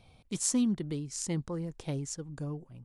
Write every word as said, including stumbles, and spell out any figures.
It seemed to be simply a case of going.